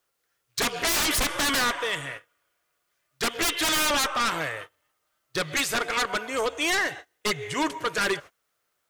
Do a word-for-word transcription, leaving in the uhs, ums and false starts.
जब भी हम सत्ता में आते हैं, जब भी चुनाव आता है, जब भी सरकार बननी होती है, एक झूठ प्रचारित